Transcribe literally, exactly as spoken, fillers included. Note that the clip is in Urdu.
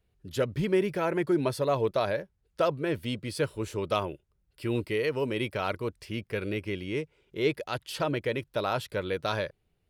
جب بھی میری کار میں کوئی مسئلہ ہوتا ہے تب میں وی پی سے خوش ہوتا ہوں کیونکہ وہ میری کار کو ٹھیک کرنے کے لیے ایک اچھا میکینک تلاش کر لیتا ہے۔